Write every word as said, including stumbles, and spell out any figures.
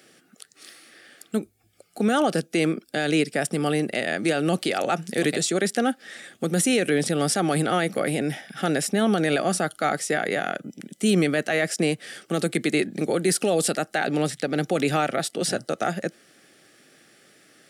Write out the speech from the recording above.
No, kun me aloitettiin Leadcast, niin mä olin vielä Nokialla yritysjuristina, okay. mutta mä siirryin silloin samoihin aikoihin Hannes Snellmanille osakkaaksi ja, ja tiiminvetäjäksi, niin mun toki piti niin kuin disclosata tämä, että mulla on sitten tämmöinen podiharrastus, että, tota, että